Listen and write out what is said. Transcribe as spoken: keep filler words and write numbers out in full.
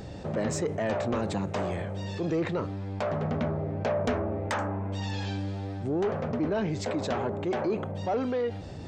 पैसे ऐंठना चाहती है। तुम देखना, वो बिना हिचकिचाहट के एक पल में